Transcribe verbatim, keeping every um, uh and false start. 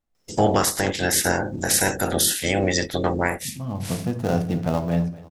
Bom bastante nessa, nessa época dos filmes e tudo mais. Não, com certeza, assim, pelo menos.